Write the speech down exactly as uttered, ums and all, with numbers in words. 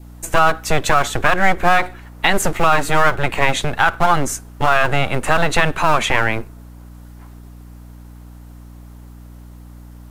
Start to charge the battery pack and supplies your application at once via the intelligent power sharing.